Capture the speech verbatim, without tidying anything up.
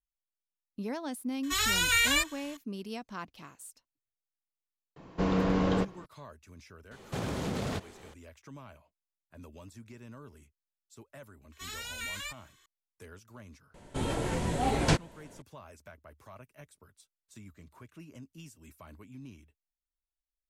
You're listening to an Airwave Media Podcast. They work hard to ensure their crews always go the extra mile, and the ones who get in early so everyone can go home on time. There's Grainger. Professional-grade supplies backed by product experts so you can quickly and easily find what you need.